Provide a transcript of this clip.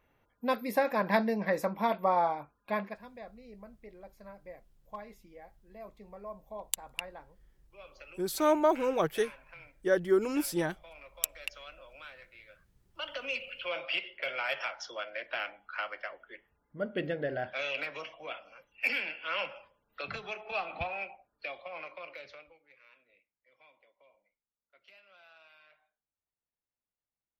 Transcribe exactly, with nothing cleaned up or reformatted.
นักวิชาการท่านหนึ่งให้สัมภาษณ์ว่าการกระทำแบบนี้มันเป็นลักษณะแบบควายเสียแล้วจึงมาล้อมคอกตามภายหลังคือซ้อมบ่ฮู้ว่าสิอย่าเดี๋ยวนุ่มเสียมันก็มีชวนพิษกันหลายภาคส่วนในตามข้าพเจ้าขึ้นมันเป็นจังได๋ล่ะเออในบทความเอ้าก็คือบทความของเจ้าของนครไกรสอนพรหมวิหารนี่ในห้องเจ้าของนี่ก็เขียนว่า